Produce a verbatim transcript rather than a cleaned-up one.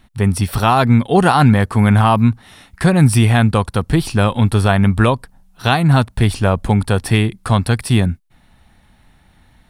Wenn Sie Fragen oder Anmerkungen haben, können Sie Herrn Doktor Pichler unter seinem Blog reinhard pichler punkt a t kontaktieren.